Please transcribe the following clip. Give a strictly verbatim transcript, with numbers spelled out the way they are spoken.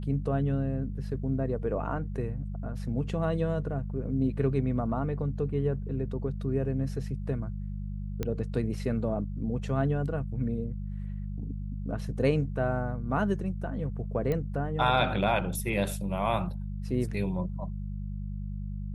quinto año de, de secundaria, pero antes, hace muchos años atrás. cu- mi- creo que mi mamá me contó que ella le tocó estudiar en ese sistema, pero te estoy diciendo a muchos años atrás, pues mi, hace treinta más de treinta años, pues cuarenta años Ah, atrás. claro, sí, hace una banda. Sí, Sí, un montón.